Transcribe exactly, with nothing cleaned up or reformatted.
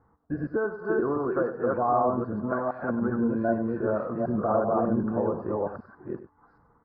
This serves to illustrate the violent and faction-ridden nature of Zimbabwean politics.